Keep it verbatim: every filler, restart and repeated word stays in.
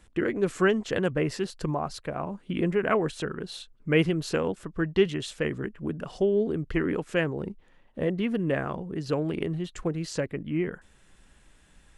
During the French anabasis to Moscow, he entered our service, made himself a prodigious favorite with the whole imperial family, and even now is only in his twenty-second year.